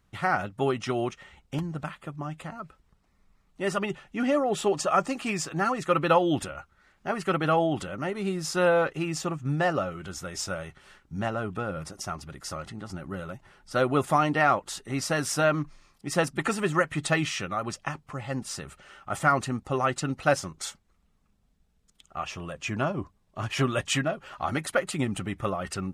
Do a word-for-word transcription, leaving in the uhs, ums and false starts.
had Boy George in the back of my cab. Yes, I mean, you hear all sorts of... I think he's... Now he's got a bit older. Now he's got a bit older. Maybe he's uh, he's sort of mellowed, as they say. Mellow bird. That sounds a bit exciting, doesn't it, really? So we'll find out. He says... Um, he says, because of his reputation, I was apprehensive. I found him polite and pleasant. I shall let you know. I shall let you know. I'm expecting him to be polite and